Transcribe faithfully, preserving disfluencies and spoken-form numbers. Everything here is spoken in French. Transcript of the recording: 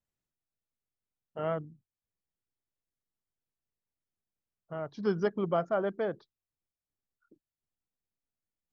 Ah, ah, tu te disais que le Barça allait perdre.